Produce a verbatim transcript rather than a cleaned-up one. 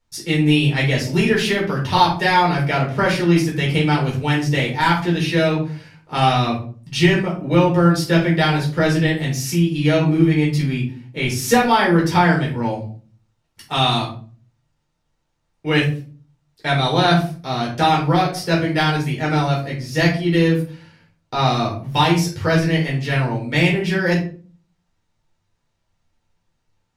in the, I guess, leadership or top down. I've got a press release that they came out with Wednesday after the show. Uh, Jim Wilburn stepping down as president and C E O, moving into a, a semi-retirement role uh, with M L F. Uh, Don Ruck stepping down as the M L F executive uh, vice president and general manager. And